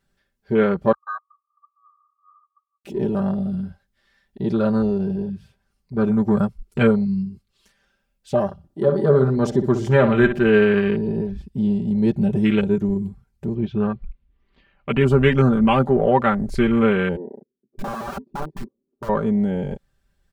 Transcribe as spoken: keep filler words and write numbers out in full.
høre podcast, eller et eller andet, hvad det nu kunne være. Øhm, så jeg, jeg vil måske positionere mig lidt øh, i, i midten af det hele af det, du, du ridsede op. Og det er jo så i virkeligheden en meget god overgang til øh, for en, øh,